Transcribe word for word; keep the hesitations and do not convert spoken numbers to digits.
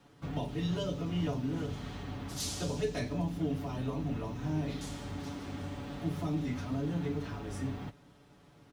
บอกให้เลิกก็ไม่ยอมเลิกแต่บอกให้แต่งก็มาฟูมไฟร้องห่มร้องไห้กูฟังกี่ครั้งแล้วเรื่องนี้กูถามเลยสิ